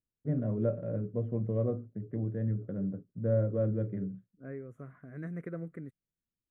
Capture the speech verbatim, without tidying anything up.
لوجين او لا الباسورد غلط تكتبه تاني والكلام ده ده بقى الباك اند. ايوه صح، يعني احنا كده ممكن